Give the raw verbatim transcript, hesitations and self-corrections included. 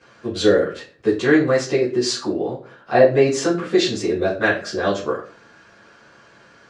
Observed that during my stay at this school, I have made some proficiency in mathematics and algebra.